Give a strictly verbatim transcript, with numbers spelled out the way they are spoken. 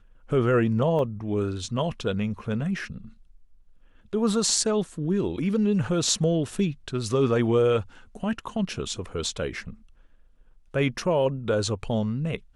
Her very nod was not an inclination. There was a self-will even in her small feet, as though they were quite conscious of her station. They trod as upon necks.